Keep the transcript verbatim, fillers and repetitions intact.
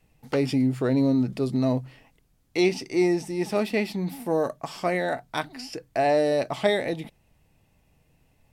basically, for anyone that doesn't know, it is the Association for Higher Ac- uh, Higher Education.